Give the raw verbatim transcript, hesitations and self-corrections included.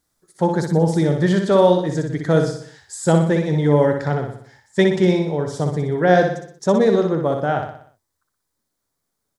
focused mostly on digital? Is it because something in your kind of thinking or something you read? Tell me a little bit about that.